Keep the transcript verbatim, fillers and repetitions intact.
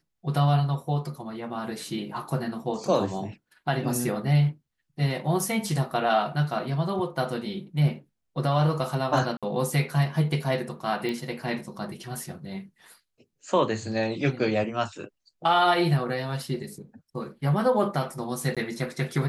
小田原の方とかも山あるし、箱根の方とかもそうですね。ありますようん。ね。で、温泉地だから、なんか山登った後にね、小田原とか神奈川あ、だと温泉かい入って帰るとか、電車で帰るとかできますよね。そうですね。よくね。やります。ああ、いいな、羨ましいです。そう、山登った後の温泉ってめちゃくちゃ気持